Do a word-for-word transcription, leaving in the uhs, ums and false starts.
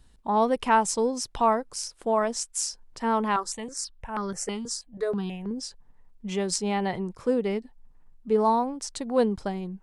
All the castles, parks, forests, townhouses, palaces, domains, Josiana included, belonged to Gwynplaine.